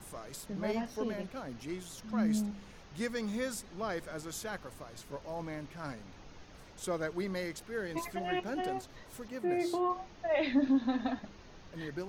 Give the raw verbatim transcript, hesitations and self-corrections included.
made for mankind, Jesus Christ, mm. giving his life as a sacrifice for all mankind, so that we may experience through repentance forgiveness and the ability